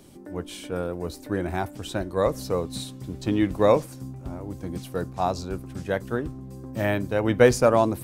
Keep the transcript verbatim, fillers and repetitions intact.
which uh, was three point five percent growth, so it's continued growth. Uh, we think it's a very positive trajectory. And uh, we base that on the